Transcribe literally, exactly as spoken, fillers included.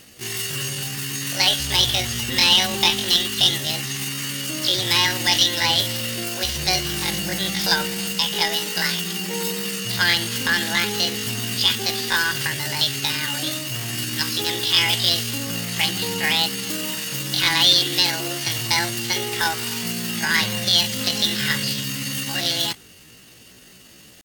Lacemaker's male beckoning fingers, female wedding lace, whispers of wooden clogs echo in black. Twine spun lasses, shattered far from a lace dowry. Nottingham carriages, French threads, Calais mills and belts and cogs drive ear-splitting hush, oily